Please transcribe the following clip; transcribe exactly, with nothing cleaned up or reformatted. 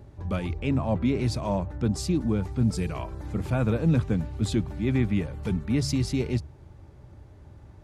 by n a b s a punt co punt z a. Vir verdere inligting besoek w w w punt b c c s